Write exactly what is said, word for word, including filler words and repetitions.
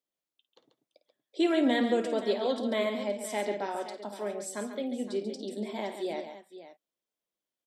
He remembered what the old man had said about offering something you didn't even have yet.